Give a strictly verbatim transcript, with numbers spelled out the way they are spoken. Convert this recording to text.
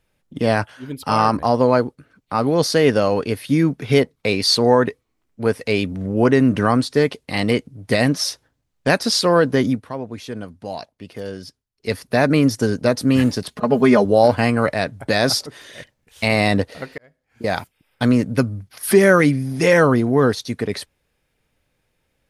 Yeah. Even um, Spider-Man. although I I will say though, if you hit a sword with a wooden drumstick and it dents, that's a sword that you probably shouldn't have bought because if that means the that means it's probably a wall hanger at best. Okay. And Okay. yeah, I mean the very, very worst you could expect